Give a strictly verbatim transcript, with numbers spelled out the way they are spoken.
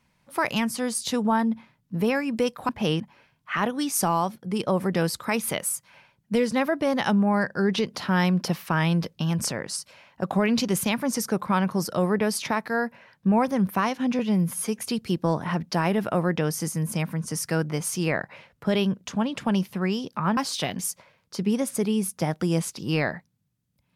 for answers to one very big question: how do we solve the overdose crisis? There's never been a more urgent time to find answers. According to the San Francisco Chronicle's overdose tracker, more than five hundred sixty people have died of overdoses in San Francisco this year, putting twenty twenty-three on questions to be the city's deadliest year.